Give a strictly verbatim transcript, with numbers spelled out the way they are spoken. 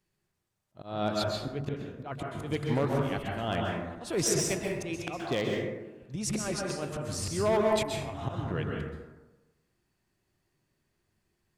Uh, with Doctor Vivek Murthy after nine. Also a second date update. These guys went from zero to one hundred.